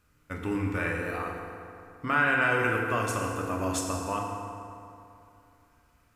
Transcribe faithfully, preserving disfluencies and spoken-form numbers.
tunteen ja mä en enää yritä taistella tätä vastaan, vaan